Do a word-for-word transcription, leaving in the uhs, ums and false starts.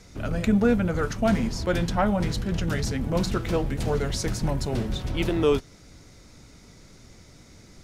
and they can live into their twenties, but in Taiwanese pigeon racing, most are killed before they're six months old. Even those